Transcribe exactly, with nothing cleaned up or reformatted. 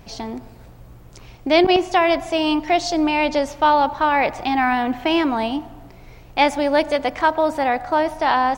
Then we started seeing Christian marriages fall apart in our own family as we looked at the couples that are close to us